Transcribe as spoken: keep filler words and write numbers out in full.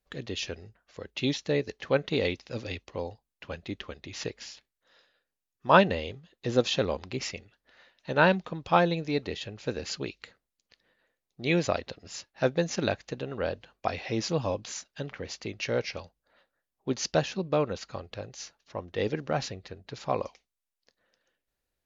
edition for Tuesday the twenty-eighth of April twenty twenty-six. My name is Avshalom Gisin, and I am compiling the edition for this week. News items have been selected and read by Hazel Hobbs and Christine Churchill, with special bonus contents from David Brassington to follow.